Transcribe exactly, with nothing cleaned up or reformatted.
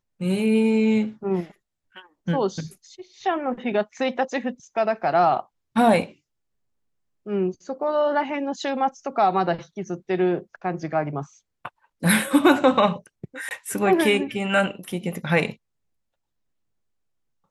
ええ、うん。うん。そう、し死者の日がついたちふつかだから、はい。うん、そこら辺の週末とかはまだ引きずってる感じがあります。なるほど。すごい経験なん、経験というか、はい。